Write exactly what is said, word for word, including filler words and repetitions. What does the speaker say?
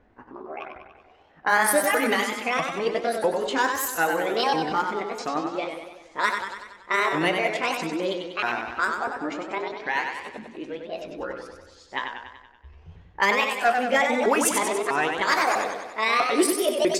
Uh, so it's pretty massive trash. When you put those vocal chops, uh, where they nail in the coffin of the song, yes. Uh, uh, when my bear tries to make uh, pop or commercial-friendly tracks, it usually hits worse stuff. Uh, next up, we've got Noise Heaven by Dot Element. Uh, it used to be a big